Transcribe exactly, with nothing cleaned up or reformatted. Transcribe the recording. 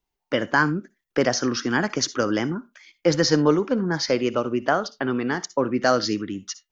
Per tant, per a solucionar aquest problema, es desenvolupen una sèrie d'orbitals anomenats orbitals híbrids.